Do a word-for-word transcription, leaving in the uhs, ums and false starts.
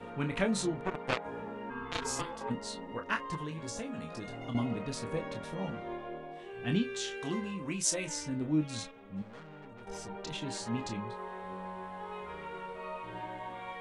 When the council statements were actively disseminated among the disaffected throng, and each gloomy recess in the woods seditious meetings